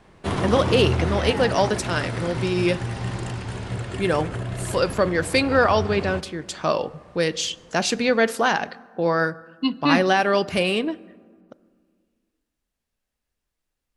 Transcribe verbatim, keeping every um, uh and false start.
And they'll ache, and they'll ache like all the time. And they'll be, you know, f from your finger all the way down to your toe, which that should be a red flag. Or bilateral pain.